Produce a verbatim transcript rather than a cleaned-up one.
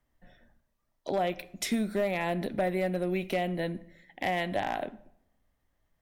like two grand by the end of the weekend, and and uh,